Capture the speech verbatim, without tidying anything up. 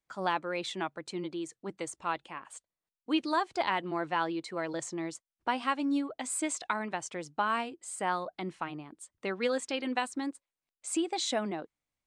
collaboration opportunities with this podcast. We'd love to add more value to our listeners by having you assist our investors buy, sell, and finance their real estate investments. See the show notes